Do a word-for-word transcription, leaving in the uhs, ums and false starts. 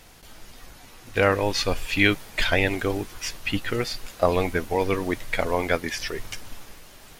There are also a few Kyangonde speakers along the border with Karonga district.